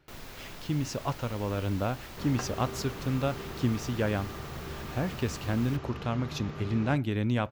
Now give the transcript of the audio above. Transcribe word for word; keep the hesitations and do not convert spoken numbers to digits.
Kimisi at arabalarında, kimisi at sırtında, kimisi yayan. Herkes kendini kurtarmak için elinden geleni yaptı.